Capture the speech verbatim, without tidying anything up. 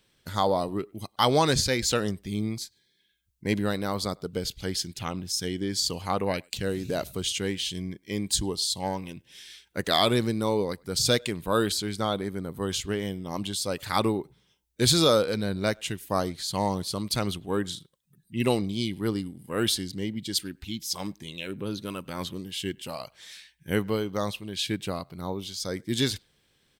how I re- I want to say certain things. Maybe right now is not the best place and time to say this. So how do I carry that frustration into a song? And like, I don't even know, like the second verse, there's not even a verse written. I'm just like, how do, this is a, an electrifying song. Sometimes words, you don't need really verses. Maybe just repeat something. Everybody's going to bounce when the shit drop. Everybody bounce when the shit drop. And I was just like, it just,